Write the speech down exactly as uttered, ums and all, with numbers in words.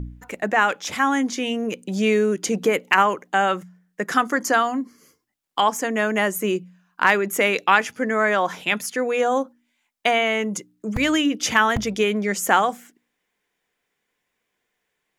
about challenging you to get out of the comfort zone, also known as the, I would say, entrepreneurial hamster wheel, and really challenge again yourself